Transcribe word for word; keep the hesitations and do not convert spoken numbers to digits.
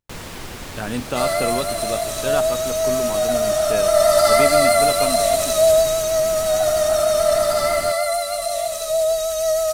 يعني انت اكتر الوقت بتبقى في الشارع، فاكلك كله معظمه من الشارع، فدي بالنسبه لك انضف.